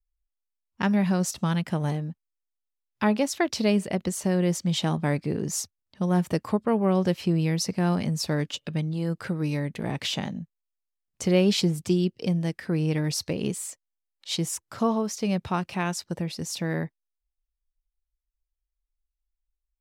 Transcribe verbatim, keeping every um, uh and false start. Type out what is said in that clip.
I'm your host, Monica Lim. Our guest for today's episode is Michelle Varghese, who left the corporate world a few years ago in search of a new career direction. Today, she's deep in the creator space. She's co-hosting a podcast with her sister,